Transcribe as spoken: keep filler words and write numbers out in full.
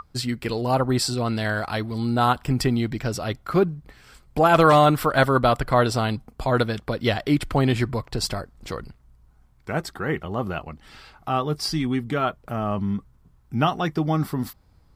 You get a lot of Reese's on there. I will not continue because I could blather on forever about the car design part of it. But yeah, H-Point is your book to start, Jordan. That's great. I love that one. Uh, let's see. We've got um, Not Like the One from